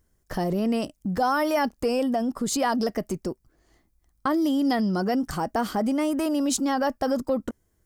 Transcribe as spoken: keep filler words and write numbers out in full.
ಖರೇನೆ ಗಾಳ್ಯಾಗ್ ತೇಲ್ದಂಗ್ ಖುಷಿ ಆಗ್ಲಕತ್ತಿತ್ತು ಅಲ್ಲಿ ನನ್ ಮಗನ್ ಖಾತಾ ಹದಿನೈದೇ ನಿಮಿಷ್ನ್ಯಾಗ ತಗದ್ಕೊಟ್ರು.